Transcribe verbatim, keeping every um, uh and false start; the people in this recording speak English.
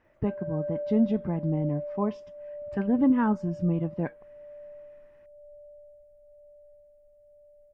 despicable that gingerbread men are forced to live in houses made of their